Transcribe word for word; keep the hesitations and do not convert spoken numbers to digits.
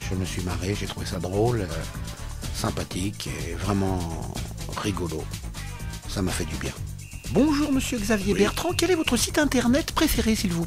Je me suis marré, j'ai trouvé ça drôle, euh, sympathique et vraiment rigolo. Ça m'a fait du bien. Bonjour Monsieur Xavier oui. Bertrand, quel est votre site internet préféré s'il vous plaît ?